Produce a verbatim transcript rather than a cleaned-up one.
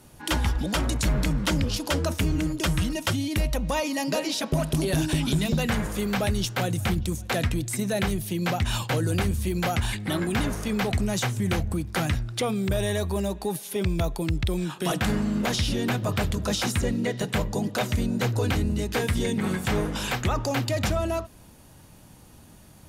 Yeah, inanga nimfimba nishpali fintu ftatuit sida nimfimba olo nimfimba nangu nimfimba kuna shifilo kwikana chombelele kuno kufimba kuntumpe matumba shena paka tukashisende tatwa konka finde konende ke vienu hivyo twa konke chola